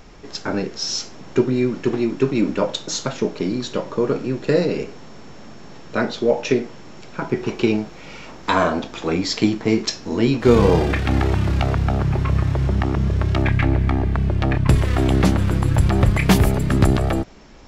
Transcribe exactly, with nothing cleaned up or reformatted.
and it's w w w dot special keys dot co dot u k. Thanks for watching, happy picking, and please keep it legal.